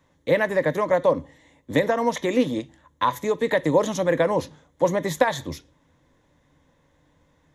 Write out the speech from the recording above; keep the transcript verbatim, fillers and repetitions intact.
έναντι δεκατρείων κρατών. Δεν ήταν όμως και λίγοι αυτοί οι οποίοι κατηγόρησαν τους Αμερικανούς πως με τη στάση τους